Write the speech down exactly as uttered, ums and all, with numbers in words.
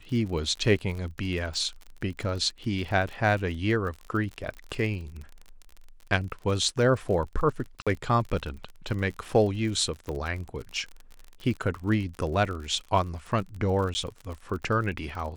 he was taking a B S because he had had a year of Greek at Caen, and was therefore perfectly competent to make full use of the language. He could read the letters on the front doors of the fraternity house